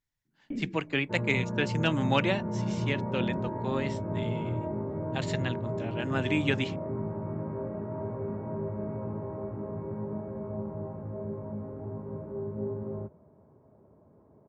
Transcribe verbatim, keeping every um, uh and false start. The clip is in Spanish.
Sí, porque ahorita que estoy haciendo memoria, sí es cierto, le tocó este Arsenal contra Real Madrid. Y yo dije,